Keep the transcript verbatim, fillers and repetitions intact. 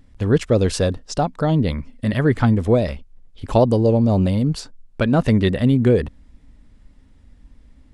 The rich brother said, "Stop grinding, in every kind of way." He called the little mill names, but nothing did any good.